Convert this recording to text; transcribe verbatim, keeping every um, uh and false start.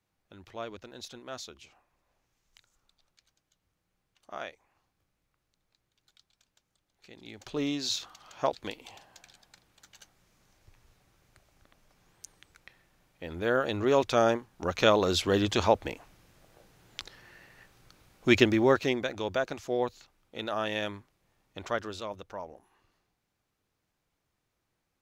and reply with an instant message. Hi. Can you please help me? And there, in real time, Raquel is ready to help me. We can be working, go back and forth in I M and try to resolve the problem.